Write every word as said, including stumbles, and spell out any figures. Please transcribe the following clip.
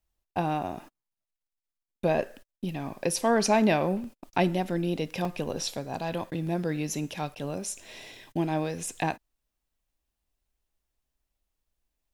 Uh, but, you know, as far as I know, I never needed calculus for that. I don't remember using calculus when I was at